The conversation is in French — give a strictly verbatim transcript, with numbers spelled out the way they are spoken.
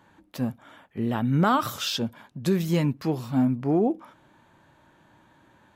la marche devienne pour Rimbaud